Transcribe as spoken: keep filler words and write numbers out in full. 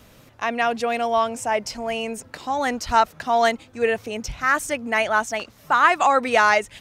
I'm now joined alongside Tulane's Colin Tuff. Colin, you had a fantastic night last night, five R B Is.